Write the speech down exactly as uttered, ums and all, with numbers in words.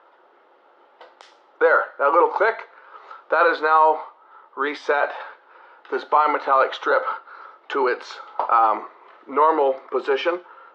There, that little click, that has now reset this bimetallic strip to its um, normal position.